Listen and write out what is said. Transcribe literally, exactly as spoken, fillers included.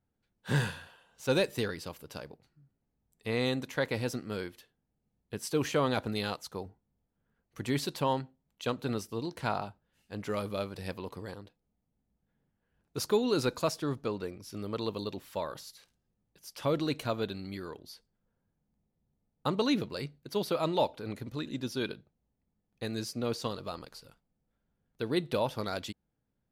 So that theory's off the table. And the tracker hasn't moved. It's still showing up in the art school. Producer Tom jumped in his little car and drove over to have a look around. The school is a cluster of buildings in the middle of a little forest. It's totally covered in murals. Unbelievably, it's also unlocked and completely deserted. And there's no sign of Armixa. The red dot on our G